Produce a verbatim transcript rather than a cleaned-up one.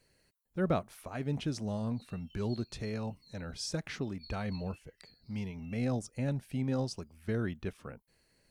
They're about five inches long from bill to tail and are sexually dimorphic, meaning males and females look very different.